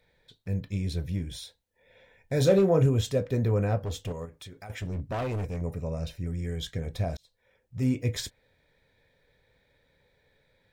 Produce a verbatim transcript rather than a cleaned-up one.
and ease of use. As anyone who has stepped into an Apple store to actually buy anything over the last few years can attest, the ex-